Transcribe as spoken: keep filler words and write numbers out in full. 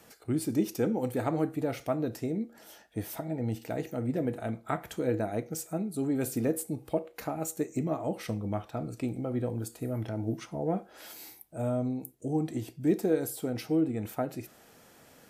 Grüße dich, Tim. Und wir haben heute wieder spannende Themen. Wir fangen nämlich gleich mal wieder mit einem aktuellen Ereignis an, so wie wir es die letzten Podcaste immer auch schon gemacht haben. Es ging immer wieder um das Thema mit einem Hubschrauber. Und ich bitte es zu entschuldigen, falls ich